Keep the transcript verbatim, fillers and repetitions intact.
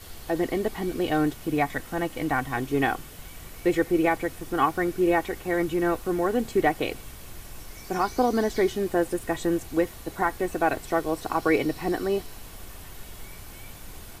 of an independently owned pediatric clinic in downtown Juneau. Bayshore Pediatrics has been offering pediatric care in Juneau for more than two decades. But hospital administration says discussions with the practice about its struggles to operate independently